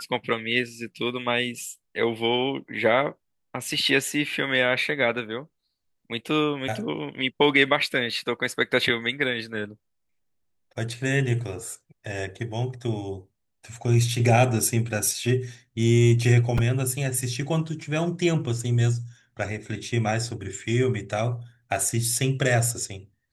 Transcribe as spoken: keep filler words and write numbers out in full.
os compromissos e tudo, mas eu vou já assistir esse filme A Chegada, viu? Muito, muito, Ah, me empolguei bastante. Tô com uma expectativa bem grande nele. pode crer, Nicolas. É, que bom que tu, tu ficou instigado, assim, para assistir. E te recomendo, assim, assistir quando tu tiver um tempo, assim mesmo, para refletir mais sobre o filme e tal. Assiste sem pressa, assim.